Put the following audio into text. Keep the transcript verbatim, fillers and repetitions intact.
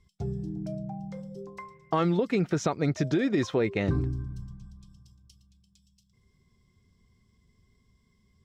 I'm looking for something to do this weekend.